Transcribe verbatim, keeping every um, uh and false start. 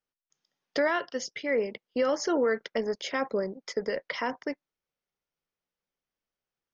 Throughout this period he also worked as a chaplain to the Catholic